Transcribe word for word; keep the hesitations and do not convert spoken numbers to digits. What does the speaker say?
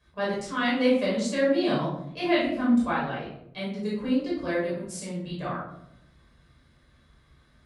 By the time they finished their meal, it had become twilight, and the queen declared it would soon be dark.